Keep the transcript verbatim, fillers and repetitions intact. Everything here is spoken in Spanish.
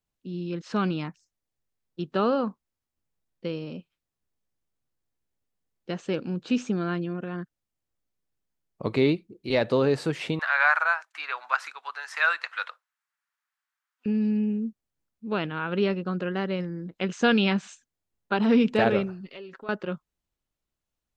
y el Sonias y todo, te, te hace muchísimo daño, Morgana. Ok, y a todo eso Shin agarra, tira un básico potenciado y te explotó. Mm, bueno, habría que controlar el, el Sonias para evitar Claro. el, el cuatro.